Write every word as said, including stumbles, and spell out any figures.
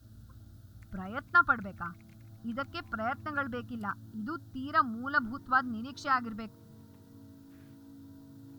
ಪ್ರಯತ್ನ ಪಡ್ಬೇಕಾ? ಇದಕ್ಕೆ ಪ್ರಯತ್ನಗಳು ಬೇಕಿಲ್ಲ. ಇದು ತೀರಾ ಮೂಲಭೂತವಾದ ನಿರೀಕ್ಷೆ ಆಗಿರ್ಬೇಕು.